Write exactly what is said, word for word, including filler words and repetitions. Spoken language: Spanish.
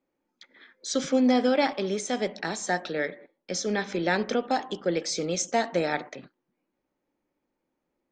Su fundadora Elizabeth A. Sackler es una filántropa y coleccionista de arte.